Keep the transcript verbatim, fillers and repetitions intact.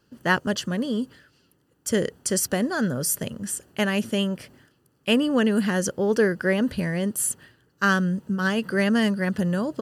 that much money to to spend on those things. And I think anyone who has older grandparents, um, my grandma and Grandpa Noble